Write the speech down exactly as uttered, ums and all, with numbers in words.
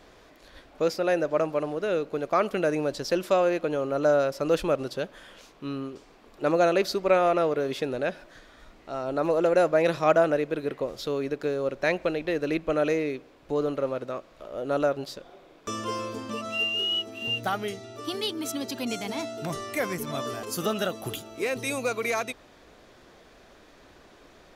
பர்சனலாக இந்த படம் பண்ணும்போது கொஞ்சம் கான்ஃபிடென்ட் அதிகமாச்சு, செல்ஃபாகவே கொஞ்சம் நல்லா சந்தோஷமாக இருந்துச்சு. நமக்கான லைஃப் சூப்பரான ஒரு விஷயம் தானே, நம்மளை விட பயங்கர ஹார்டாக நிறைய பேருக்கு இருக்கும். ஸோ இதுக்கு ஒரு தேங்க் பண்ணிக்கிட்டு இதை லீட் பண்ணாலே போதுன்ற மாதிரி தான், நல்லா இருந்துச்சு. தமிழ் ஹிந்தி இங்கிலீஷ்னு வச்சுக்க வேண்டியதானே, மொக்க பேசுமாப்ல. சுதந்திர குடி ஏன் திமுக குடி ஆதி